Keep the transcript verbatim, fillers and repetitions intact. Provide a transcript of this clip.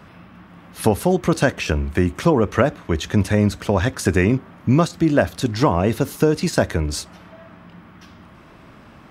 For full protection, the ChloraPrep, which contains chlorhexidine, must be left to dry for thirty seconds.